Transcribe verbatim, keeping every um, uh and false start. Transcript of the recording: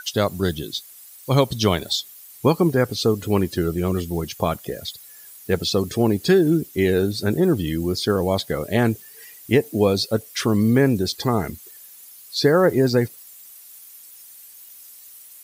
out bridges. We'll hope you join us. Welcome to episode twenty-two of the Owner's Voyage podcast. Episode twenty-two is an interview with Sarah Waskow, and it was a tremendous time. Sarah is a